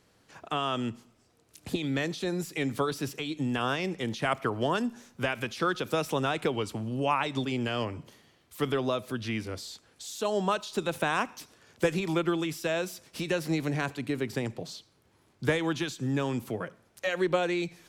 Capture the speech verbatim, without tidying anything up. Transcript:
Um, He mentions in verses eight and nine in chapter one that the church of Thessalonica was widely known for their love for Jesus. So much to the fact that he literally says he doesn't even have to give examples. They were just known for it. Everybody